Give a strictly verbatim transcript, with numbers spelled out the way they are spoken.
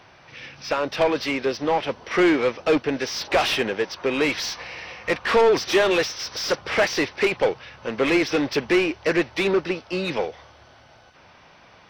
Scientology does not approve of open discussion of its beliefs. It calls journalists suppressive people and believes them to be irredeemably evil.